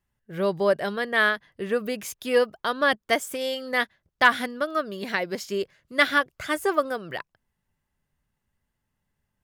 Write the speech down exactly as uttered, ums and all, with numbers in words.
Robot ꯑꯃꯅ Rubik's cube ꯑꯃ ꯇꯁꯦꯡꯅ ꯇꯥꯍꯟꯕ ꯉꯝꯃꯤ ꯍꯥꯏꯕꯁꯤ ꯅꯍꯥꯛ ꯊꯥꯖꯕ ꯉꯝꯕ꯭ꯔꯥ?